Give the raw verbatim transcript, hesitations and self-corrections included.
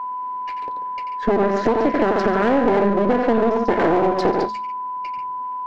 Für das vierte Quartal werden wieder Verluste erwartet.